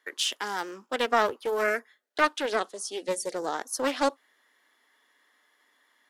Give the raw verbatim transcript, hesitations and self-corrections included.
Um, what about your doctor's office you visit a lot? So I help